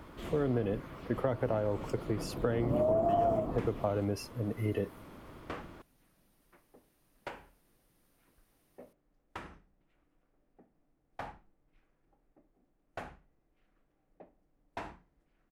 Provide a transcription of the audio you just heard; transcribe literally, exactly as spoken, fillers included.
For a minute, the crocodile quickly sprang toward the young hippopotamus and ate it.